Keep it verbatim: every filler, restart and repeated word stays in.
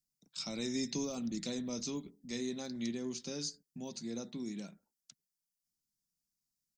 Jarri ditudan bikain batzuk, gehienak nire ustez, motz geratu dira.